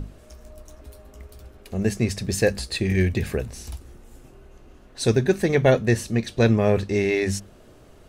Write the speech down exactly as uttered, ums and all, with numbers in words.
And this needs to be set to difference. So the good thing about this mix blend mode is